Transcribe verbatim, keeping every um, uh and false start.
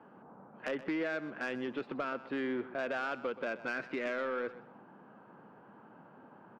eight p m and you're just about to head out, but that nasty error